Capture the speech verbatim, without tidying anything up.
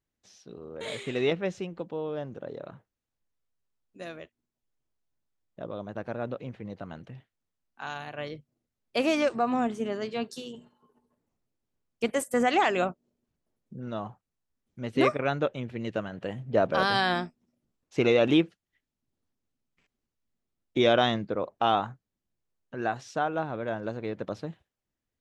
Si le di F cinco puedo entrar, ya va. De ver. Ya, porque me está cargando infinitamente. Ah, rayos. Es que yo, vamos a ver si le doy yo aquí. ¿Qué te, te sale algo? No. Me sigue ¿No? cargando infinitamente. Ya, espérate. Ah. Si le doy a Leave. Y ahora entro a las salas. A ver el enlace que yo te pasé.